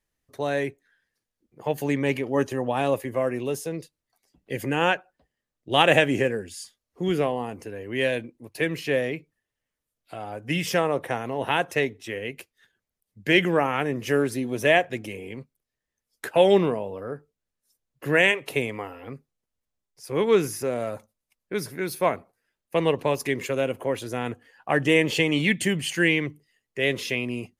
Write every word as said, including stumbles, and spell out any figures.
play. Hopefully make it worth your while if you've already listened. If not, a lot of heavy hitters. Who was all on today? We had well, Tim Shea, uh, the Sean O'Connell, Hot Take Jake, Big Ron in Jersey was at the game, Cone Roller, Grant came on. So it was uh, it was it was fun. Fun little post-game show. That, of course, is on our Dan Shaney YouTube stream, Dan Shaney